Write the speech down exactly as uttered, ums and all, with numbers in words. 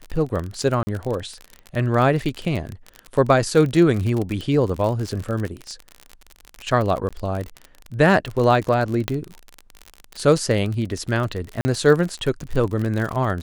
Pilgrim, sit on your horse, and ride if he can, for by so doing he will be healed of all his infirmities. Charlot replied, That will I gladly do. So saying, he dismounted, and the servants took the pilgrim in their arms